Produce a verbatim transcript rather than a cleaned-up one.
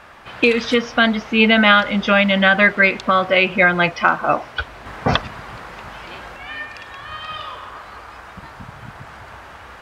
It was just fun to see them out enjoying another great fall day here on Lake Tahoe.